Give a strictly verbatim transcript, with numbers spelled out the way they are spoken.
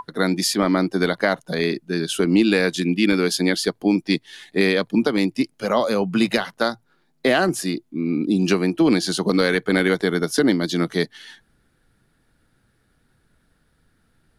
grandissima amante della carta e delle sue mille agendine dove segnarsi appunti e appuntamenti, però è obbligata, e anzi mh, in gioventù, nel senso quando eri appena arrivata in redazione immagino che